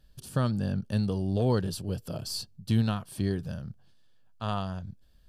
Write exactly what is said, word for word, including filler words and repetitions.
from them, and the Lord is with us. Do not fear them. Um,